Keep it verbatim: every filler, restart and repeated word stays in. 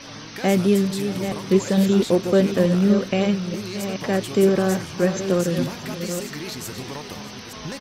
Adil recently opened a new Air Karthira restaurant.